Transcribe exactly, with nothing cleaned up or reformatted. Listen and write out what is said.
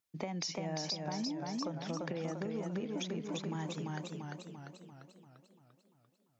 Dència a Espanya contra el creador d'un virus informàtic.